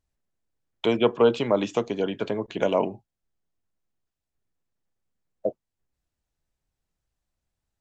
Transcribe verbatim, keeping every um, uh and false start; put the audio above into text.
Entonces yo aprovecho y me listo que yo ahorita tengo que ir a la U.